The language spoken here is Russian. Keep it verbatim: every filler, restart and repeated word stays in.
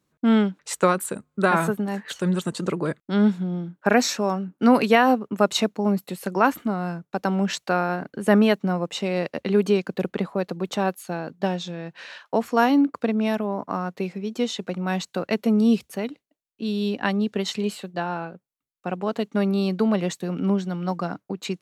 М. ситуации. Да, Осознать. что им нужно что-то другое. Мгм. Хорошо. Ну, я вообще полностью согласна, потому что заметно вообще э, людей, которые приходят обучаться даже оффлайн, к примеру, а, ты их видишь и понимаешь, что это не их цель, и они пришли сюда поработать, но не думали, что им нужно много учиться.